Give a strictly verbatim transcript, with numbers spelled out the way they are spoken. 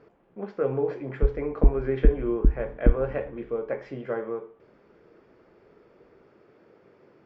What's the most interesting conversation you have ever had with a taxi driver?